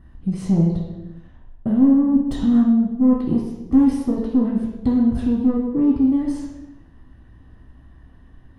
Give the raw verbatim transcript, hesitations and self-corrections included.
He said, "Oh, Tom, what is this that you have done through your greediness?"